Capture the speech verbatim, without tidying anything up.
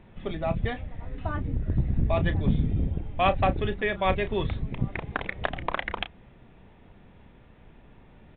চল্লিশ আজকে পাঁচ একুশ পাঁচ সাতচল্লিশ থেকে পাঁচ একুশ